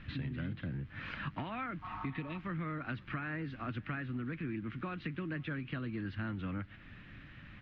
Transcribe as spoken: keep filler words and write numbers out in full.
Saint Valentine. Or you could offer her as prize as a prize on the Rickety Wheel, but for God's sake, don't let Jerry Kelly get his hands on her.